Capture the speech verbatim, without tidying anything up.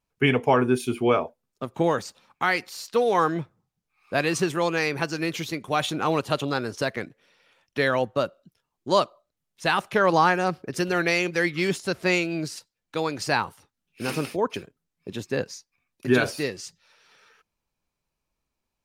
being a part of this as well. Of course. All right, Storm, that is his real name, has an interesting question. I want to touch on that in a second, Daryl. But look, South Carolina, it's in their name. They're used to things going south, and that's unfortunate. It just is. It yes. just is.